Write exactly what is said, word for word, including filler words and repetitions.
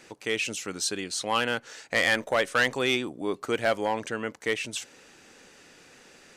Implications for the city of Salina, and quite frankly, could have long-term implications.